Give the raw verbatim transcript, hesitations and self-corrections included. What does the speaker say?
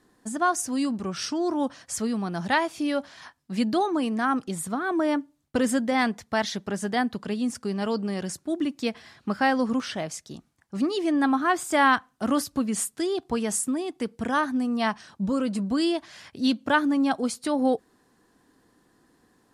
називав свою брошуру, свою монографію відомий нам із вами президент, перший президент Української Народної Республіки Михайло Грушевський. В ній він намагався розповісти, пояснити прагнення боротьби і прагнення ось цього